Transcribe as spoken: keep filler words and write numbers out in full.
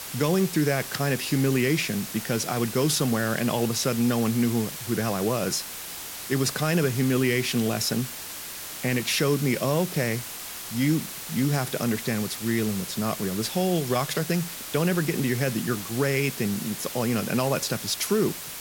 going through that kind of humiliation, because I would go somewhere and all of a sudden no one knew who, who the hell I was. It was kind of a humiliation lesson, and it showed me, oh, okay, you you have to understand what's real and what's not real. This whole rock star thing, don't ever get into your head that you're great and it's all, you know, and all that stuff is true.